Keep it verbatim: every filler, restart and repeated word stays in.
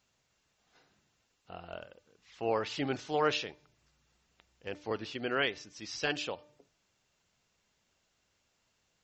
uh, for human flourishing and for the human race. It's essential.